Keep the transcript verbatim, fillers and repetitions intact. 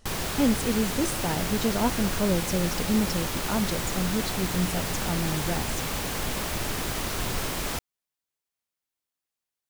Hence, it is this side which is often colored so as to imitate the objects on which these insects commonly rest.